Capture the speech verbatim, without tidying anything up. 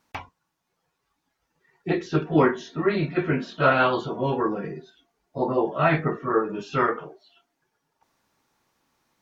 It supports three different styles of overlays, although I prefer the circles.